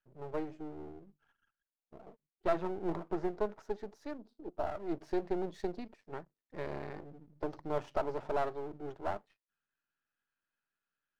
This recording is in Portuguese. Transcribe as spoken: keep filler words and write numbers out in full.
Não vejo que haja um representante que seja decente. E, pá, e decente em muitos sentidos, não é? É, tanto que nós estávamos a falar do, dos debates.